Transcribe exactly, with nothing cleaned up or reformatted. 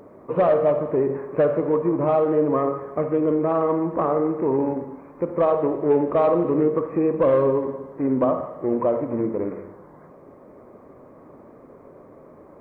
सरस्वती सरस्वती उदाहरणेन अश्वगंधां पान्तु तत्रादु ओंकार ध्वनि प्रक्षेप, तीन बार ओंकार की ध्वनि करेंगे।